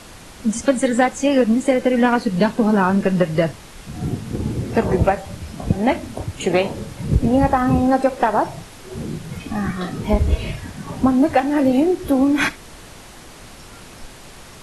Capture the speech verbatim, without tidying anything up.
Диспансеризация гөрнү сәретерүләгә сүддәк тугалаган кырдырды. Тыргыбат. Нәк чүгәй. Миңа таңыңа жоктабат. Ага. Маннык аналыйын тун